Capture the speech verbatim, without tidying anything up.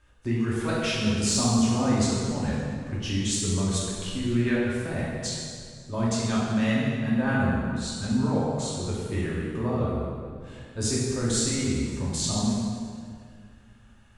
The reflection of the sun's rays upon it produced the most peculiar effect, lighting up men and animals and rocks with a fiery glow, as if proceeding from some